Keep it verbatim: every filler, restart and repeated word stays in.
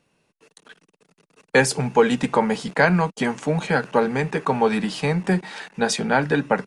Es un político mexicano quien funge actualmente como dirigente nacional del partido.